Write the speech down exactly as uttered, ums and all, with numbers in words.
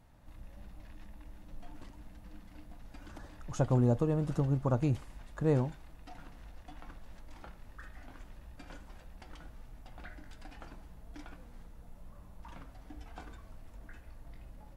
O sea que obligatoriamente tengo que ir por aquí, creo.